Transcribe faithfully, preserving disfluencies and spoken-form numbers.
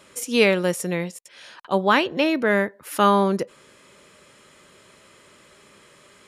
This year, listeners, a white neighbor phoned